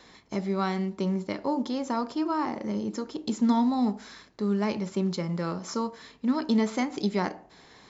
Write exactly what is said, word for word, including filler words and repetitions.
everyone thinks that oh gays are okay what like it's okay it's normal to like the same gender so you know in a sense if you are